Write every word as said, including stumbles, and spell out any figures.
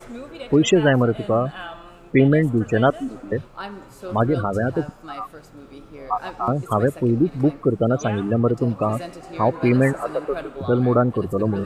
पयशे जाय मरे तुका पेमेंट दिवचे नात मागीर हांवें आतां हांवें पयलींच बूक करतना सांगिल्लें मरे तुमकां हांव पेमेंट आतां टोटल मोडान करतलो म्हणून